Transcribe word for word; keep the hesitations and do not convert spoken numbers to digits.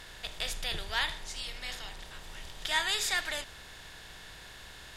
este lugar? Sí, en Béjar. ¿Qué habéis aprendido?